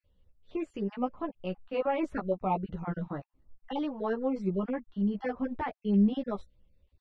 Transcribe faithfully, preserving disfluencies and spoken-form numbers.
সেই চিনেমাখন একেবাৰে চাব পৰা বিধৰ নহয়। কালি মই মোৰ জীৱনৰ তিনিটা ঘণ্টা এনেই নষ্ট